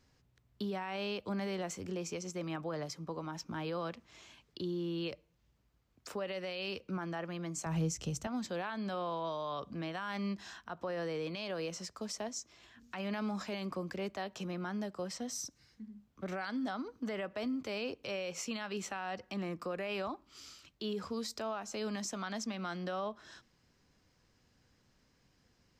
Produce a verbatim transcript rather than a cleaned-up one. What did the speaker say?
Y hay una de las iglesias, es de mi abuela, es un poco más mayor, y fuera de mandarme mensajes que estamos orando, me dan apoyo de dinero y esas cosas, hay una mujer en concreta que me manda cosas random, de repente, eh, sin avisar, en el correo, y justo hace unas semanas me mandó